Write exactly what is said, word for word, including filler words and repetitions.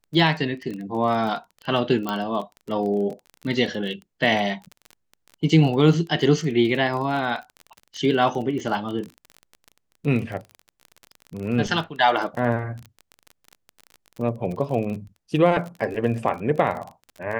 ยากจะนึกถึงนะเพราะว่าถ้าเราตื่นมาแล้วแบบเราไม่เจอใครเลย แต่จริงๆผมก็รู้สึกอาจจะรู้สึกดีก็ได้เพราะว่าชีวิตเราคงเป็นอิสระมากขึ้น อืมครับ อืมแล้วสำหรับคุณดาวล่ะครับ อ่าแล้วผมก็คงคิดว่าอาจจะเป็นฝันหรือเปล่า อ่า